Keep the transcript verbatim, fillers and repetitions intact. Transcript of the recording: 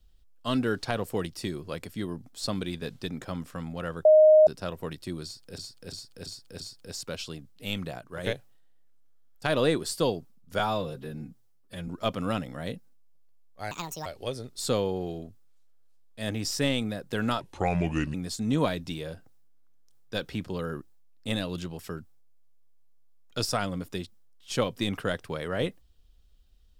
under Title forty-two, like if you were somebody that didn't come from whatever that Title forty-two was as as as as especially aimed at, right? Okay. Title eight was still valid and and up and running, right? I, I don't see why it wasn't. So, and he's saying that they're not promulgating this new idea that people are ineligible for asylum if they show up the incorrect way, right?